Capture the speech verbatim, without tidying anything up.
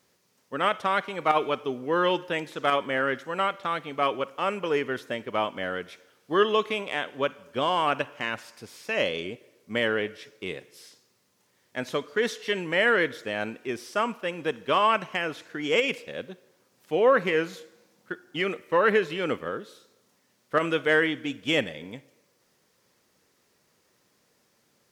We're not talking about what the world thinks about marriage. We're not talking about what unbelievers think about marriage. We're looking at what God has to say marriage is. And so Christian marriage, then, is something that God has created for his, for his universe from the very beginning.